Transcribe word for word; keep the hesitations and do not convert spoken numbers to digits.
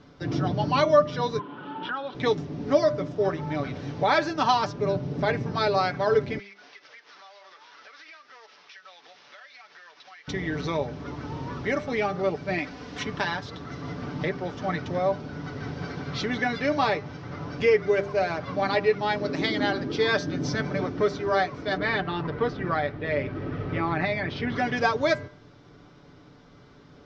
Chernobyl. My work shows that Chernobyl's killed north of forty million. While I was in the hospital fighting for my life, our leukemia gets people from all over. There was a young girl from Chernobyl, very young girl, twenty-two years old. Beautiful young little thing. She passed April of twenty twelve. She was going to do my gig with, uh, when I did mine with the Hanging Out of the Chest and Symphony with Pussy Riot Femen on the Pussy Riot Day. You know, and hanging, she was going to do that with